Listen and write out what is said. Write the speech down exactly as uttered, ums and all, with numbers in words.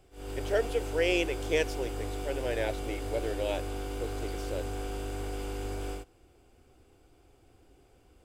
In terms of rain and canceling things, a friend of mine asked me whether or not I'm supposed to take a sun.